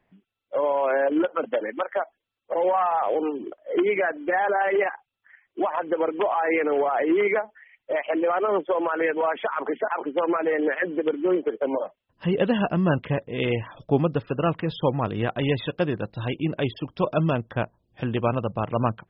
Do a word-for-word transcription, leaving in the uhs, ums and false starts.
oo la bedelay marka waa iyaga daalaya waxa dabargo-ayana waa iyaga xildhibaanada Soomaaliyeed waa shacabka shacabka Soomaaliyeed cid dabargoyn karta ma hay-adaha ammaanka ee xukuumadda federaalka ee Soomaaliya ayaa shaqadeeda tahay in ay sugto ammaanka xildhibaanada baarlamaanka